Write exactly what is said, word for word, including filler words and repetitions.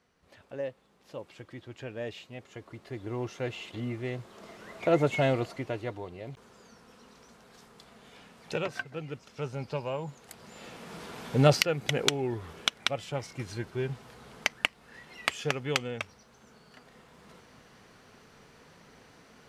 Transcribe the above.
Ale co, przekwitły czereśnie, przekwitły grusze, śliwy. Teraz zaczynają rozkwitać jabłonie. Teraz będę prezentował następny ul warszawski zwykły, przerobiony